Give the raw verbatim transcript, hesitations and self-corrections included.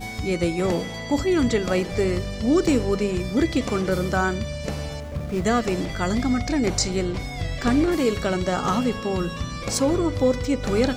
எதையோ குகையொன்றில் வைத்து ஊதி ஊதி உருக்கிக் கொண்டிருந்தான். பிதாவின் களங்கமற்ற நெற்றியில் கண்ணாடியில் கலந்த ஆவி போல் சோர்வு போர்த்திய துயர